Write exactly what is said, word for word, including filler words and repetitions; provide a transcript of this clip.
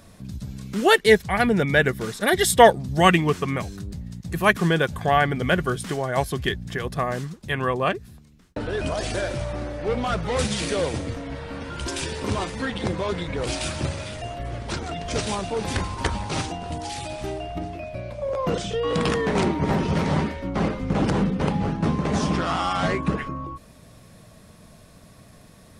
What if I'm in the metaverse and I just start running with the milk? If I commit a crime in the metaverse, do I also get jail time in real life? Hey, like that. Where'd my buggy go? Where'd my freaking buggy go? You took my buggy? Oh, shit. Strike.